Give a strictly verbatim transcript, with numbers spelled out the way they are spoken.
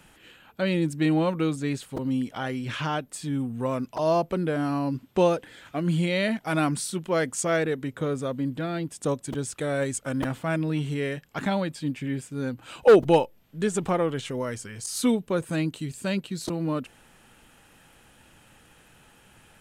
I mean, it's been one of those days for me. I had to run up and down, but I'm here and I'm super excited because I've been dying to talk to these guys and they're finally here. I can't wait to introduce them. Oh, but this is a part of the show I say super thank you. Thank you so much.